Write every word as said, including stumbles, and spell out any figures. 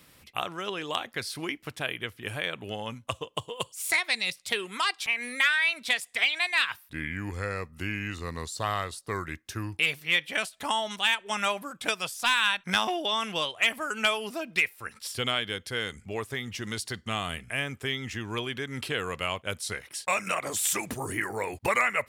I'd really like a sweet potato if you had one. Seven is too much and nine just ain't enough. Do you have these in a size thirty-two? If you just comb that one over to the side, no one will ever know the difference. Tonight at ten, more things you missed at nine, and things you really didn't care about at six. I'm not a superhero, but I'm a